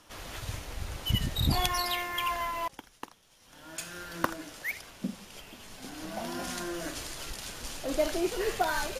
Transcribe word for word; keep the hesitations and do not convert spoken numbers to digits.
I'm getting some fries.